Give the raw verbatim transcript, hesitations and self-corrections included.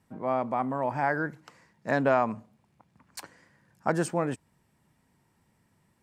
uh, by Merle Haggard. And um, I just wanted to